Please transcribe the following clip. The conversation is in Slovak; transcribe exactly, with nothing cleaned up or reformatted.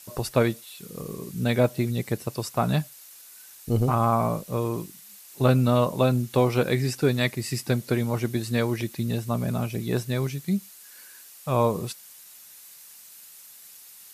postaviť negatívne, keď sa to stane. Uh-huh. A len, len to, že existuje nejaký systém, ktorý môže byť zneužitý, neznamená, že je zneužitý.